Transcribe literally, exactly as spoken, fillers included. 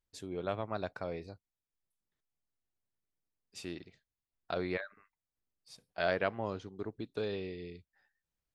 Subió la fama a la cabeza. Sí, había, éramos un grupito de,